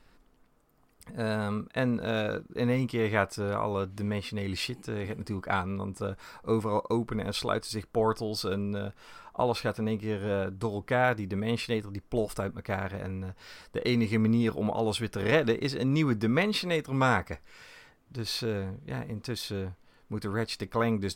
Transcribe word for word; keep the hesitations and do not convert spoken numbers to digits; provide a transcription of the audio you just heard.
Um, en uh, in één keer gaat uh, alle dimensionele shit uh, gaat natuurlijk aan. Want uh, overal openen en sluiten zich portals. En uh, alles gaat in één keer uh, door elkaar. Die Dimensionator die ploft uit elkaar. En uh, de enige manier om alles weer te redden is een nieuwe Dimensionator maken. Dus uh, ja, intussen moeten Ratchet en Clank dus